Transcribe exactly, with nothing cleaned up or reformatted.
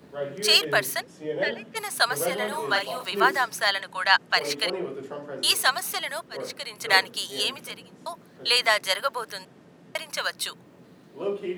Chairperson తలెత్తిన సమస్యలను మరియు వివాదాంశాలను కూడా పరిష్కరి ఈ సమస్యలను పరిష్కరించడానికి ఏమి జరిగిందో లేదా జరగబోతుందో వివరించవచ్చు.